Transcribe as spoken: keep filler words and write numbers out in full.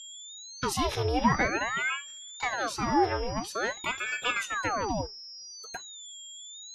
¿Sí, ingeniero? ¿Egresado de la universidad?